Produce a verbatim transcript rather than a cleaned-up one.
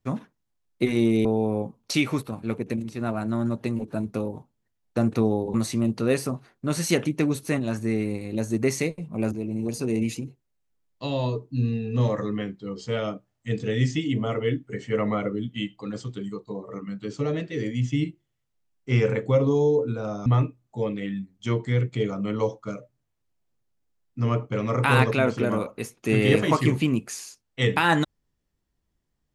Eh, o- sí, justo lo que te mencionaba, no, no tengo tanto, tanto conocimiento de eso. No sé si a ti te gusten las de las de D C o las del universo de D C. Oh, mm, no, realmente. O sea, entre D C y Marvel, prefiero a Marvel y con eso te digo todo realmente. Solamente de D C eh, recuerdo la Man con el Joker que ganó el Oscar, no me- pero no Ah, recuerdo cómo claro, se claro. llamaba. El que ya Este, Joaquín falleció. Phoenix. Él. Ah, no,